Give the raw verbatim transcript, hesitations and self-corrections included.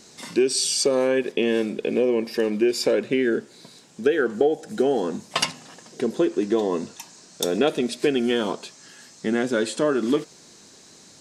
this side and another one from this side here, they are both gone, completely gone. Uh, nothing spinning out. And as I started looking,